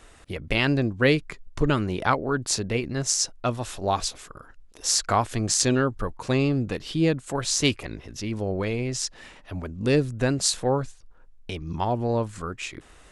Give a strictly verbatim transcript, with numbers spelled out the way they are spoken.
The abandoned rake put on the outward sedateness of a philosopher. The scoffing sinner proclaimed that he had forsaken his evil ways and would live thenceforth a model of virtue.